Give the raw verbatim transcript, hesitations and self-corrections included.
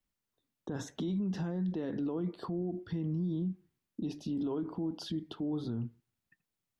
Das Gegenteil der Leukopenie ist die Leukozytose.